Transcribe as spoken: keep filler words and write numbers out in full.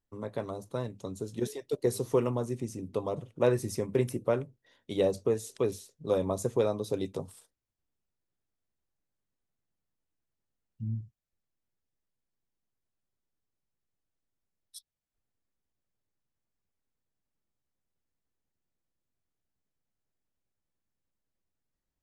una canasta. Entonces yo siento que eso fue lo más difícil, tomar la decisión principal y ya después, pues lo demás se fue dando solito. Mm.